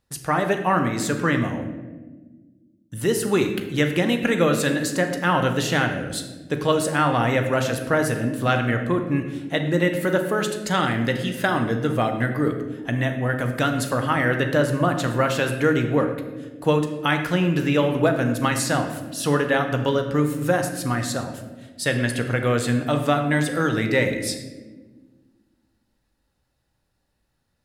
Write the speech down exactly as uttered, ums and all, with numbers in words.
It's Private Army Supremo. This week, Yevgeny Prigozhin stepped out of the shadows. The close ally of Russia's president, Vladimir Putin, admitted for the first time that he founded the Wagner Group, a network of guns for hire that does much of Russia's dirty work. Quote, "I cleaned the old weapons myself, sorted out the bulletproof vests myself," said Mister Prigozhin of Wagner's early days.